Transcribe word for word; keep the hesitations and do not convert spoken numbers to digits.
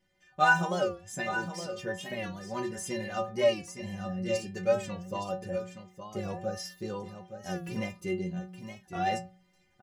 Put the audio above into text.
Well, hello, Saint Luke's Church family. Wanted to send an update and uh, just a devotional thought to, to help us feel uh, connected and uh, connected. Uh,